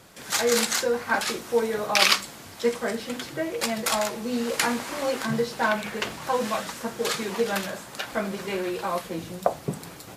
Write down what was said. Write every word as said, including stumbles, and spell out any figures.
I am so happy for your um, declaration today, and uh, we fully understand the, how much support you've given us from the daily allocation.